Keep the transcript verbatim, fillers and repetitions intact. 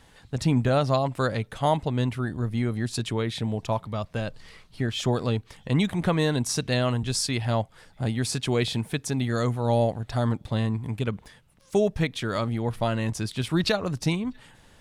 The team does offer a complimentary review of your situation. We'll talk about that here shortly. And you can come in and sit down and just see how uh, your situation fits into your overall retirement plan and get a full picture of your finances. Just reach out to the team.